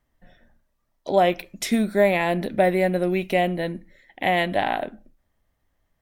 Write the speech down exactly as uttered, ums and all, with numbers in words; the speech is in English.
like two grand by the end of the weekend, and and uh,